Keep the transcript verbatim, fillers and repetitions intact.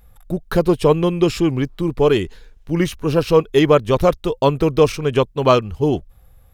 কুখ্যাত চন্দনদস্যুর মৃত্যুর পরে পুলিশ প্রশাসন এইবার যথার্থ অন্তর্দর্শনে যত্নবান হউক